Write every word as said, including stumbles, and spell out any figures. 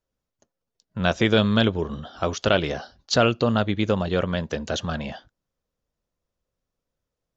Nacido en Melbourne, Australia, Charlton ha vivido mayormente en Tasmania.